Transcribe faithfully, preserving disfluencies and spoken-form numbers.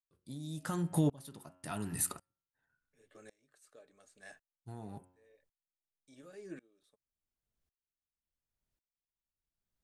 いい観光場所とかってあるんですか？えっとね、いくつかありますね。うん。で、いわゆる、そ